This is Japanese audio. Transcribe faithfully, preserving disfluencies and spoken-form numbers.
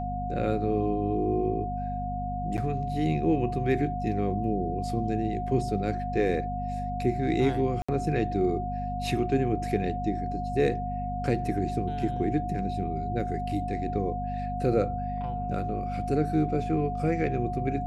あの、日本人を求めるっていうのはもうそんなにポストなくて、結局英はい。語を話せないと仕事にもつけないっていう形で帰ってくる人も結構いるうん。って話もなんか聞いたけど、ただ、あうん。の、働く場所を海外で求める